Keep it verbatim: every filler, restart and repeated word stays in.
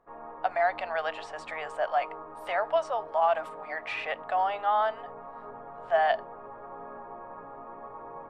American religious history is that, like, there was a lot of weird shit going on that